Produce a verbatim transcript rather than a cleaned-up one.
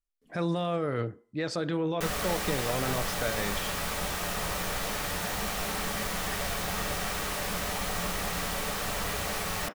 Hello. Yes, I do a lot of talking on and off stage.